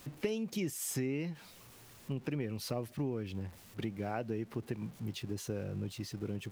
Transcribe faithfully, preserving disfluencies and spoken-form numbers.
Tem que ser... Um, primeiro, um salve pro hoje, né? Obrigado aí por ter metido essa notícia durante o